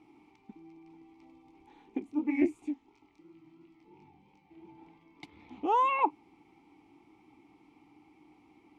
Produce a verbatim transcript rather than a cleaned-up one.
It's the beast! Ah!